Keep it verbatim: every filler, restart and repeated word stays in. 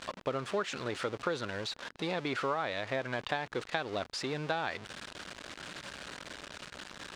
but unfortunately for the prisoners, the Abi Faria had an attack of catalepsy and died.